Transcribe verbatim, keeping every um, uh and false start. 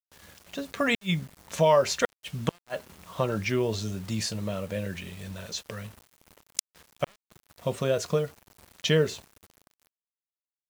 which is a pretty far stretch, but one hundred joules is a decent amount of energy in that spray. Hopefully that's clear. Cheers.